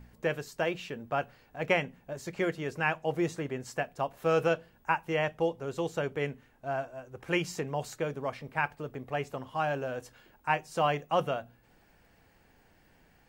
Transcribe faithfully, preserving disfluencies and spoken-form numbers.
devastation. But again, uh, security has now obviously been stepped up further at the airport. There has also been uh, uh, the police in Moscow, the Russian capital, have been placed on high alert outside other